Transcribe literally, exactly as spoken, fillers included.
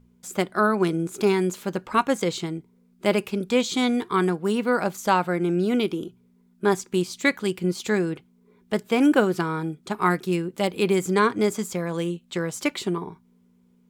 that Irwin stands for the proposition that a condition on a waiver of sovereign immunity must be strictly construed, but then goes on to argue that it is not necessarily jurisdictional.